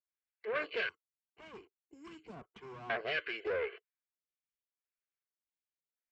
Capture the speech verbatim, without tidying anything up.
Wake up! Hey, wake up to a happy day.